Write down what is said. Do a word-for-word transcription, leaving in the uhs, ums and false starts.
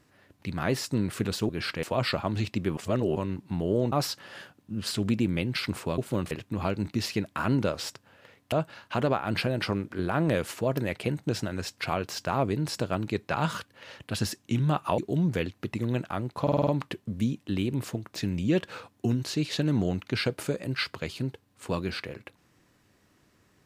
Die meisten philosophischen Forscher haben sich die Bewohner von Mars so wie die Menschen vorgerufen und fällt nur halt ein bisschen anders. Er hat aber anscheinend schon lange vor den Erkenntnissen eines Charles Darwins daran gedacht, dass es immer auf die Umweltbedingungen ankommt, wie Leben funktioniert und sich seine Mondgeschöpfe entsprechend vorgestellt.